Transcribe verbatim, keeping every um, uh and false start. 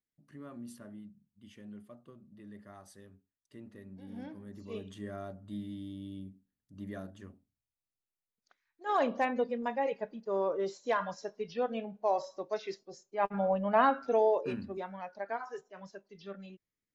Prima mi stavi dicendo il fatto delle case, che intendi Mhm, come sì. tipologia di, di viaggio? No, intendo che magari, capito, eh, stiamo sette giorni in un posto, poi ci spostiamo in un altro e Mm. troviamo un'altra casa e stiamo sette giorni lì.